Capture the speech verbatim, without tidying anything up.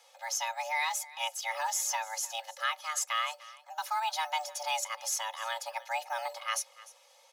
For Superheroes, it's your host, Sober Steve, the podcast guy. And before we jump into today's episode, I want to take a brief moment to ask,